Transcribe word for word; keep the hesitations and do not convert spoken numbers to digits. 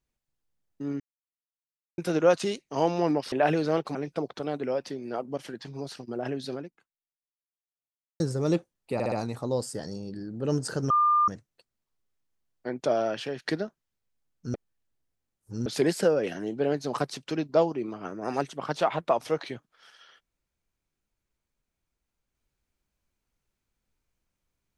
إمم. أنت دلوقتي هم المف الأهلي والزمالك، هل أنت مقتنع دلوقتي إن أكبر فرقتين في مصر هم الأهلي والزمالك؟ الزمالك يعني خلاص، يعني البيراميدز خد الزمالك. أنت شايف كده؟ مم. بس لسه يعني بيراميدز ما خدش بطولة دوري، ما ما عملش ما خدش حتى أفريقيا.